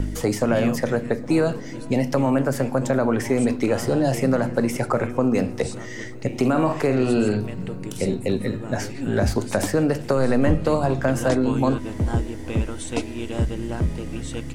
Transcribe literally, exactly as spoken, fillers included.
Se hizo la denuncia respectiva y en estos momentos se encuentra la Policía de Investigaciones haciendo las pericias correspondientes. Estimamos que el, el, el, el, la, la sustracción de estos elementos alcanza el monto.